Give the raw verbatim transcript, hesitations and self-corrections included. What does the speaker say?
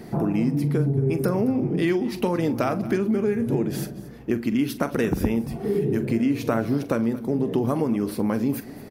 política. Então, eu estou orientado pelos meus eleitores. Eu queria estar presente, eu queria estar justamente com o doutor Ramonilson, mas infelizmente